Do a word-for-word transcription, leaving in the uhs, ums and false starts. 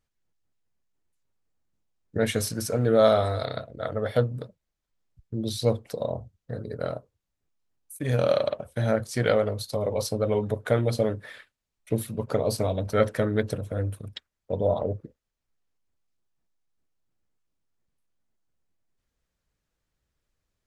ماشي يا سيدي، اسألني بقى. لا، أنا بحب. بالظبط اه يعني لا، فيها فيها كتير أوي. أنا مستغرب أصلا ده لو البركان مثلا، شوف البركان أصلا على امتداد كام متر، فاهم؟ الموضوع أوي.